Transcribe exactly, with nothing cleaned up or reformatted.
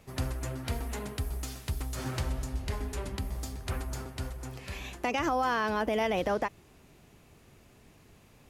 大家好啊，我哋咧嚟到第